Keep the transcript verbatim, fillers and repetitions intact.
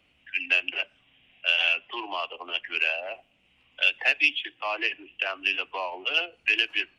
gündemde e, durmadığına göre e, təbii ki, talih müstəmili ilə bağlı belə bir